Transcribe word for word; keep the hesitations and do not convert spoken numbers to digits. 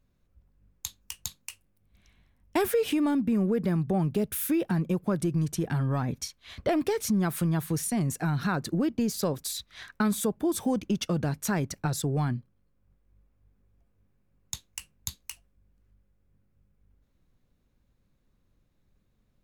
Every human being wey dem born get free and equal dignity and right. Dem get nyafo-nyafo sense and heart wey dey soft and suppose hold each other tight as one.